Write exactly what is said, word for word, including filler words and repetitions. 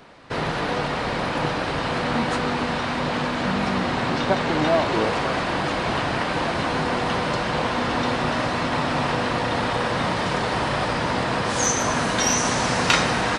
Checking out here.